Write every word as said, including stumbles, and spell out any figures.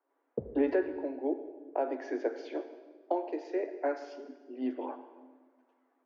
L'État du Congo, avec ses actions, encaissait ainsi livres.